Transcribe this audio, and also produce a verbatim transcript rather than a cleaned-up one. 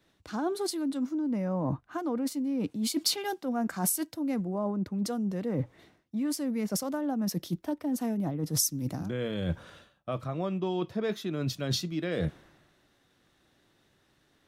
다음 소식은 좀 훈훈해요. 한 어르신이 이십칠 년 동안 가스통에 모아온 동전들을 이웃을 위해서 써달라면서 기탁한 사연이 알려졌습니다. 네, 아, 강원도 태백시는 지난 십 일에